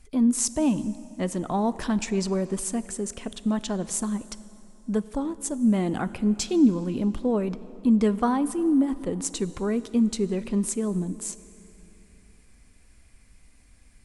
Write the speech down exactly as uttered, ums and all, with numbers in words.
In Spain, as in all countries where the sex is kept much out of sight, the thoughts of men are continually employed in devising methods to break into their concealments.